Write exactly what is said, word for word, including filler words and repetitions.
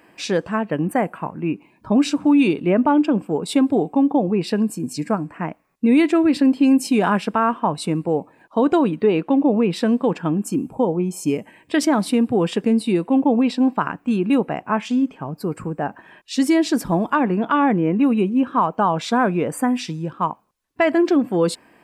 是他仍在考虑，同时呼吁联邦政府宣布公共卫生紧急状态。纽约州卫生厅七月二十八号宣布，猴痘已对公共卫生构成紧迫威胁。这项宣布是根据公共卫生法第六百二十一条作出的，时间是从二零二二年六月一号到十二月三十一号。拜登政府